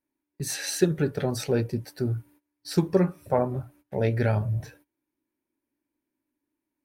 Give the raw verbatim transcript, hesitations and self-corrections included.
is simply translated to "Super Fun Playground".